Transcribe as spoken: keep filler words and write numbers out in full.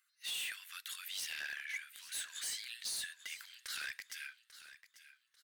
Sur votre visage, vos sourcils se décontractent.